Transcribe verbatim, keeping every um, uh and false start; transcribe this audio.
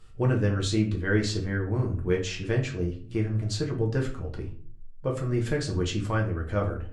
One of them received a very severe wound, which eventually gave him considerable difficulty, but from the effects of which he finally recovered.